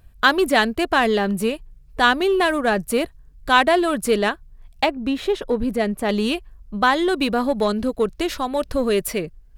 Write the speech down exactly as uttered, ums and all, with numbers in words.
আমি জানতে পারলাম যে তামিলনাড়ু রাজ্যের কাডালোর জেলা এক বিশেষ অভিযান চালিয়ে বাল্যবিবাহ বন্ধ করতে সমর্থ হয়েছে।